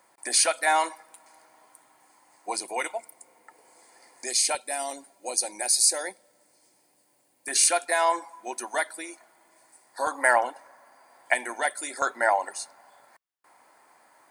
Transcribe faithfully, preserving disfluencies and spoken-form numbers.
This shutdown was avoidable. This shutdown was unnecessary. This shutdown will directly hurt Maryland and directly hurt Marylanders.